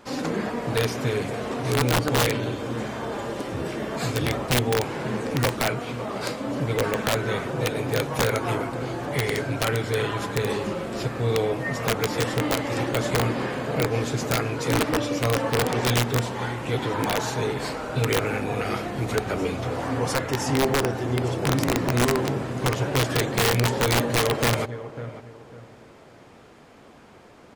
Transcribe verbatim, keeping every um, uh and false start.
de este de uno fue el delictivo local, digo local de, de la entidad federativa, eh, varios de ellos que se pudo establecer su participación, algunos están siendo procesados por otros delitos y otros más eh, murieron en un enfrentamiento. O sea que sí hubo detenidos por este no, por supuesto, y que hemos pedido que otra